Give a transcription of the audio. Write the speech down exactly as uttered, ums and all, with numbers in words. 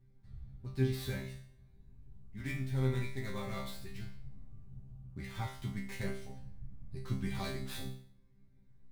What did he say? You didn't tell him anything about us, did you? We have to be careful. They could be hiding some